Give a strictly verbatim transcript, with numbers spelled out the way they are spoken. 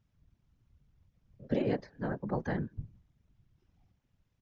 Привет, давай поболтаем.